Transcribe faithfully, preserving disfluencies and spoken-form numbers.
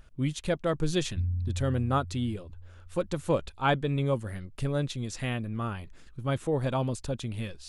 We each kept our position, determined not to yield. Foot to foot, I bending over him, clenching his hand in mine, with my forehead almost touching his.